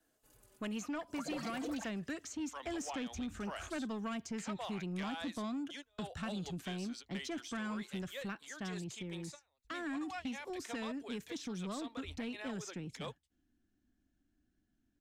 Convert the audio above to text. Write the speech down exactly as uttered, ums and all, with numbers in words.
When he's not busy writing his own books, he's illustrating for incredible writers including Michael Bond of Paddington fame and Jeff Brown from the Flat Stanley series. And he's also the official World Book Day illustrator.